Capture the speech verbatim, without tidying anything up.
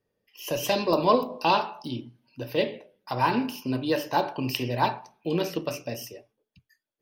S'assembla molt a i, de fet, abans n'havia estat considerat una subespècie.